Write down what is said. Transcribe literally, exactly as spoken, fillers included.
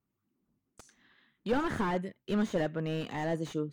יום אחד, אמא של הבוני היה לה איזשהו